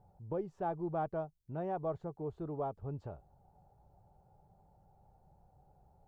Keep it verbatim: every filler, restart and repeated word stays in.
बैसागुबाट नयाँ वर्षको सुरुवात हुन्छ।